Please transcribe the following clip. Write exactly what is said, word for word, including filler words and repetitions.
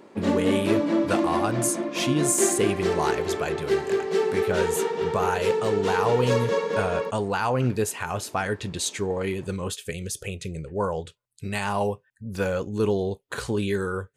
weigh the odds, she is saving lives by doing that, because by allowing uh, allowing this house fire to destroy the most famous painting in the world, now the little clear